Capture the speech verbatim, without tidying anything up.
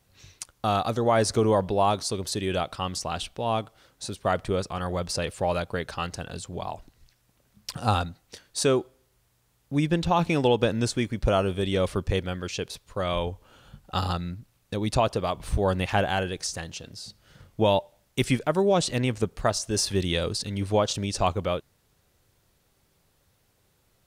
Uh, otherwise, go to our blog, slocum studio dot com slash blog. Subscribe to us on our website for all that great content as well. Um, so we've been talking a little bit, and this week we put out a video for Paid Memberships Pro um, that we talked about before, and they had added extensions. Well, if you've ever watched any of the Press This videos and you've watched me talk about